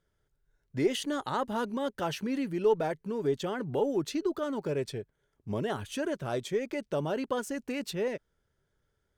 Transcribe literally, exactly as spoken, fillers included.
દેશના આ ભાગમાં કાશ્મીરી વિલો બેટનું વેચાણ બહુ ઓછી દુકાનો કરે છે. મને આશ્ચર્ય થાય છે કે તમારી પાસે તે છે.